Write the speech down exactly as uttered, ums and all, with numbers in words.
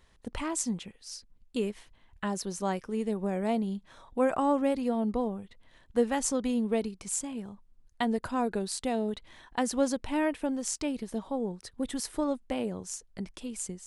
The passengers, if, as was likely, there were any, were already on board, the vessel being ready to sail, and the cargo stowed, as was apparent from the state of the hold, which was full of bales and cases.